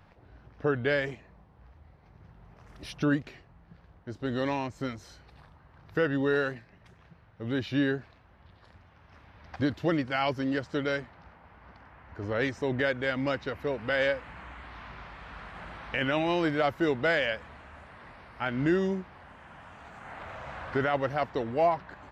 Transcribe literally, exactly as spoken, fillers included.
per day streak. It's been going on since February of this year. Did twenty thousand yesterday because I ate so goddamn much I felt bad. And not only did I feel bad, I knew that I would have to walk